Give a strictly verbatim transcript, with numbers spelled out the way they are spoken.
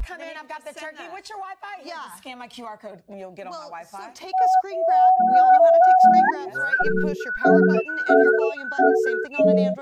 come in, I've got the turkey. That. What's your Wi-Fi? Yeah. You scan my Q R code and you'll get well, on my Wi-Fi. So take a screen grab. We all know how to take screen grabs, right? You push your power button and your volume button. Same thing on an Android.